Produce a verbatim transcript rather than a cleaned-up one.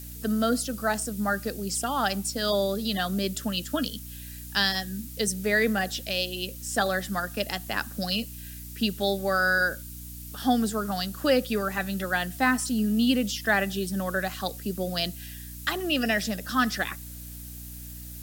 the most aggressive market we saw until, you know, mid twenty twenty. Um, it was very much a seller's market at that point. People were, homes were going quick. You were having to run fast. You needed strategies in order to help people win. I didn't even understand the contract.